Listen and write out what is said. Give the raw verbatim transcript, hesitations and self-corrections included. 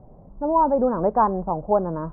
แล้วเมื่อวานไปดูหนังด้วยกันสองคนอะนะ